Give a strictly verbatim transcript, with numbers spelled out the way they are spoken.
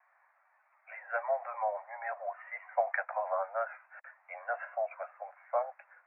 Les amendements numéros six cent quatre-vingt-neuf et neuf cent soixante-cinq